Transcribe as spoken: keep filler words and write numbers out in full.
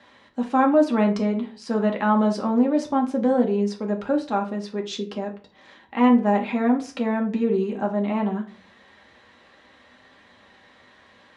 The farm was rented, so that Alma's only responsibilities were the post office which she kept, and that harum-scarum beauty of an Anna